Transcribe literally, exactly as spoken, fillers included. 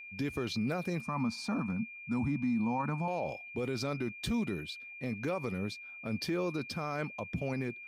differs nothing from a servant, though he be Lord of all, but is under tutors and governors until the time appointed